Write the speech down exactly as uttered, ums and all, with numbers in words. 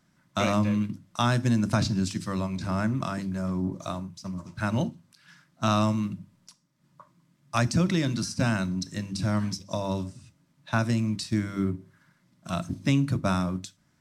Um, I've been in the fashion industry for a long time. I know um, some of the panel. Um, I totally understand in terms of having to uh, think about